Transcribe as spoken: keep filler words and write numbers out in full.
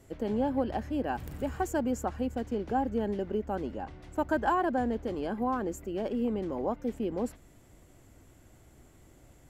نتنياهو الأخيرة بحسب صحيفة الجارديان البريطانية. فقد أعرب نتنياهو عن استيائه من مواقف موسكو